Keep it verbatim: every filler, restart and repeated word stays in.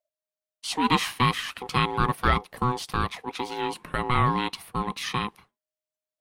Swedish fish contain modified cornstarch which is used primarily to form its shape.